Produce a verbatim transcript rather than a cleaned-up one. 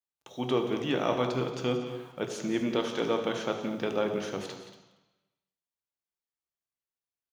Bruder Willi arbeitete als Nebendarsteller bei Schatten der Leidenschaft.